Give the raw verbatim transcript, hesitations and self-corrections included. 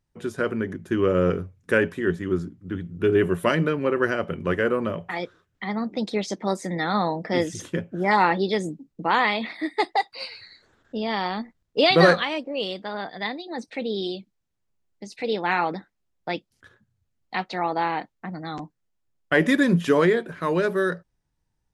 just happened to to uh Guy Pearce? He was did, did they ever find him? Whatever happened? Like I don't know. I I don't think you're supposed to know because Yeah. yeah, he just bye. Yeah. Yeah, But no, I I agree. The the ending was pretty was pretty loud. Like after all that, I don't know. I did enjoy it. However,